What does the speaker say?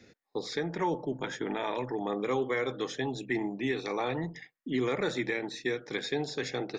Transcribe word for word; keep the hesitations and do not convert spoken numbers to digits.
El centre ocupacional romandrà obert dos-cents vint dies a l'any i la residència tres-cents seixanta-cinc.